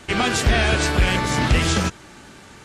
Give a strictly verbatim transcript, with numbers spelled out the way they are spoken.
Mein Herz trägt nicht.